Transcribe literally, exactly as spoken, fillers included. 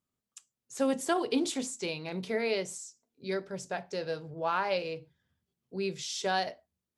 So it's so interesting. I'm curious your perspective of why we've shut